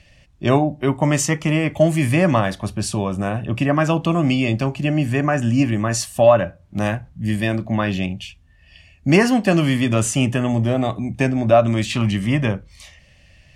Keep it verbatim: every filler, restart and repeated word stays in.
eu, eu comecei a querer conviver mais com as pessoas, né? Eu queria mais autonomia, então eu queria me ver mais livre, mais fora, né? Vivendo com mais gente. Mesmo tendo vivido assim, tendo, mudando, tendo mudado o meu estilo de vida,